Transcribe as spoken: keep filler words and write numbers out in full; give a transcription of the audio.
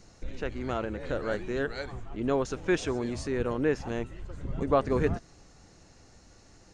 Check him out in the cut right there. You know it's official when you see it on this, man. We about to go hit the